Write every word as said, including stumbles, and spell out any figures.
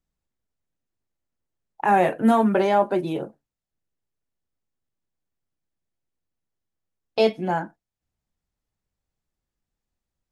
A ver, nombre o apellido. Etna.